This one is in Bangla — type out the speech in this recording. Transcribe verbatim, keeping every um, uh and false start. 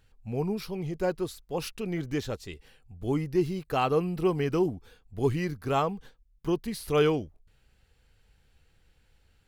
মনুসংহিতায় তো স্পষ্ট নির্দেশ আছে, বৈদেহী কাদন্ধ্র মেদৌ বহির্গ্রাম প্রতিশ্রয়ৌ।